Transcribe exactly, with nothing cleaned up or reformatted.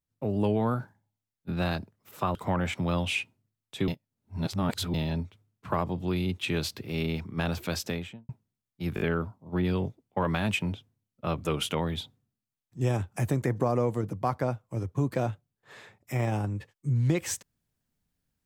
lore that followed Cornish and Welsh to it's not and probably just a manifestation, either real or imagined, of those stories. Yeah, I think they brought over the Baka or the Puka and mixed